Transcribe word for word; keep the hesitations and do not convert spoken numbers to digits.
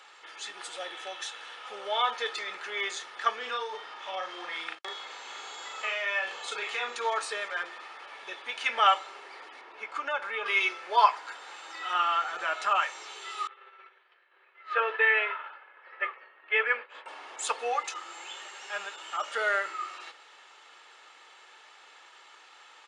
civil society folks who wanted to increase communal harmony. And so they came towards him and they picked him up. He could not really walk uh, at that time. So they, they gave him support, and after